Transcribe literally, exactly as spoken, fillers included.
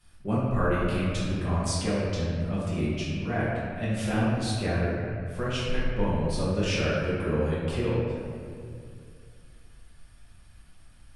One party came to the gaunt skeleton of the ancient wreck and found the scattered, fresh-picked bones of the shark the girl had killed.